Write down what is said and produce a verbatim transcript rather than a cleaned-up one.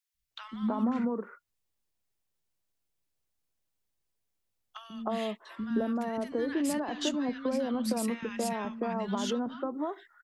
طعمها طعمها مر. مر. اه اه. لما لما ابتديت ان ابتديت ان انا تتقل اسيبها شوية شويه مثلا مثلا نص نص ساعة ساعة ساعة وبعدين وبعدين اشربها. اشربها